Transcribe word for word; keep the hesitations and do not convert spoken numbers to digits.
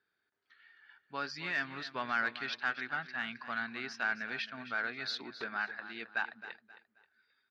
بازی امروز با مراکش تقریبا تعیین کننده سرنوشتمون برای صعود به مرحله بعده.